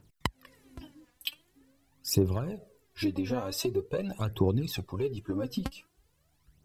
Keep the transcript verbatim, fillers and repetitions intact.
C'est vrai, j'ai déjà assez de peine à tourner ce poulet diplomatique.